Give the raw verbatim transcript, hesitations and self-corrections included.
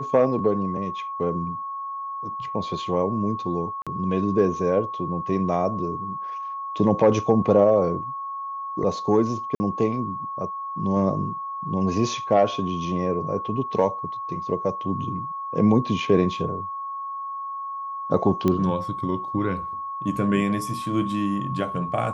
falando do Burning Man, tipo, é, é tipo um festival muito louco. No meio do deserto, não tem nada. Tu não pode comprar as coisas porque não tem. Não, não existe caixa de dinheiro lá, é tudo troca, tu tem que trocar tudo. É muito diferente a, a cultura. Nossa, que loucura. E também é nesse estilo de, de acampar,